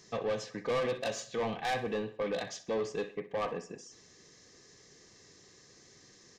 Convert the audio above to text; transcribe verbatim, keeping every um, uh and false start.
That was regarded as strong evidence for the explosive hypothesis.